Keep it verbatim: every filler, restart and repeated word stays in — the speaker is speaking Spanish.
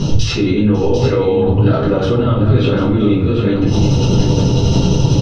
Sí, no, pero la, la zona suena muy linda, suena.